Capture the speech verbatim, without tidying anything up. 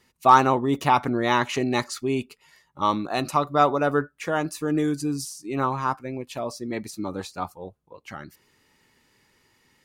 final recap and reaction next week. Um, and talk about whatever transfer news is, you know, happening with Chelsea. Maybe some other stuff we'll, we'll try and